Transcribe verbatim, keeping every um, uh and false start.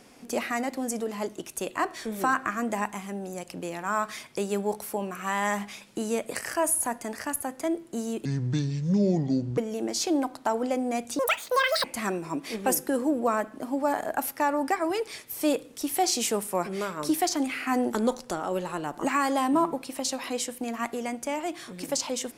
امتحانات ونزيدوا لها الاكتئاب، فعندها اهميه كبيره يوقفوا معاه، خاصه خاصه يبينوا له باللي ماشي النقطه ولا النتيجه اللي تهمهم، باسكو هو هو افكاره كاع وين في كيفاش يشوفوه. نعم. كيفاش راني حن النقطه او العلامه العلامه وكيفاش حيشوفني العائله نتاعي وكيفاش حيشوف